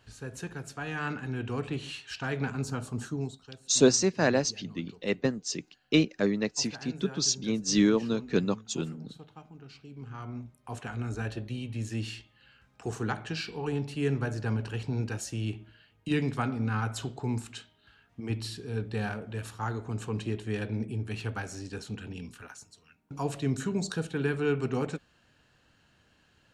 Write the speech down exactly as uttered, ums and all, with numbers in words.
Ce céphalastridé est benthique et a une activité tout aussi bien diurne que nocturne. Auf der anderen Seite die, die sich prophylaktisch orientieren, weil sie damit rechnen, dass sie irgendwann in naher Zukunft mit der, der Frage konfrontiert werden, in welcher Weise sie das Unternehmen verlassen sollen. Auf dem Führungskräftelevel bedeutet